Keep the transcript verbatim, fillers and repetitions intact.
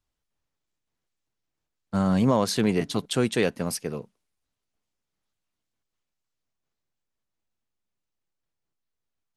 うん、今は趣味でちょ、ちょいちょいやってますけど。